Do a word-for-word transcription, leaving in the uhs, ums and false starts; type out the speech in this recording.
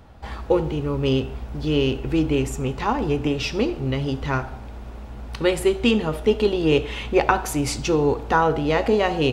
उन दिनों में ये विदेश में था, ये देश में नहीं था। वैसे तीन हफ्ते के लिए ये एक्सिस जो टाल दिया गया है